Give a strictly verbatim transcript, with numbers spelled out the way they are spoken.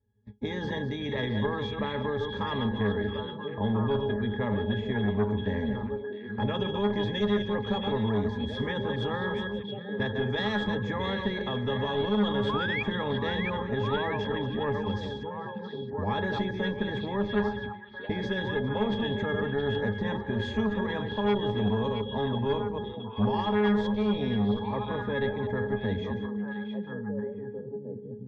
is indeed a verse-by-verse commentary on the book that we covered this year in the book of Daniel. Another book is needed for a couple of reasons. Smith observes that the vast majority of the voluminous literature on Daniel is largely worthless. Why does he think that it's worthless? He says that most interpreters attempt to superimpose the book on the book modern schemes of prophetic interpretation.